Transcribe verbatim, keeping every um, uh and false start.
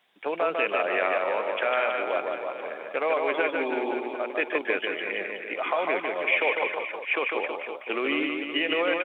ထုံးတမ်းစဉ်လာရရောတခြားဟိုကကျွန်တော်ကဝိဇ္ဇာကူအတစ်ထုတ်တယ်ဆိုရင်ဒီအဟောင်းတွေကို short short ဒီလိုကြီးရင်းတော့